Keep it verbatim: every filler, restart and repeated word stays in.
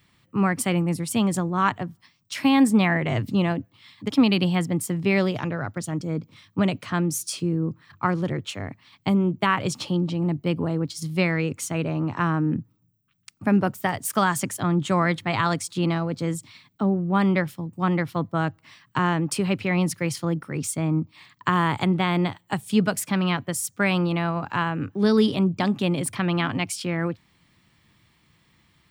more exciting things we're seeing is a lot of trans narrative. You know, the community has been severely underrepresented when it comes to our literature. And that is changing in a big way, which is very exciting. Um, from books that Scholastic's own George by Alex Gino, which is a wonderful, wonderful book, um, to Hyperion's Gracefully Grayson. Uh, and then a few books coming out this spring. You know, um, Lily and Duncan is coming out next year, which